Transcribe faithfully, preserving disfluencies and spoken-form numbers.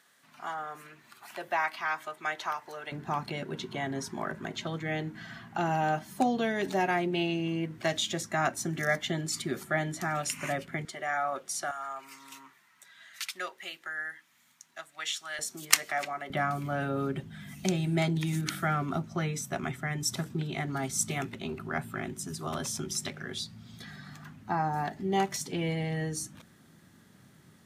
um, the back half of my top loading pocket, which again is more of my children. Uh, folder that I made that's just got some directions to a friend's house that I printed out, some note paper of wish list, music I want to download, a menu from a place that my friends took me, and my stamp ink reference, as well as some stickers. Uh, next is